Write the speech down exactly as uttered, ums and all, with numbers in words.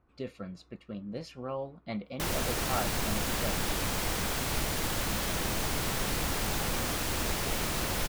difference between this roll and any other card from its deck.